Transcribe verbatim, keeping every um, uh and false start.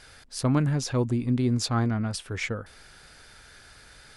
Someone has held the Indian sign on us for sure.